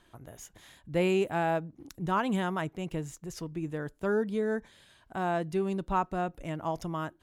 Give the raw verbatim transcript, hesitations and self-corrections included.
on this. They, uh, Nottingham, I think, is this will be their third year uh, doing the pop-up, and Altamont